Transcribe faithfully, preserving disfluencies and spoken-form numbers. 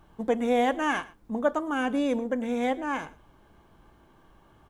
มึงเป็นเฮดน่ะมึงก็ต้องมาดิมึงเป็นเฮดน่ะ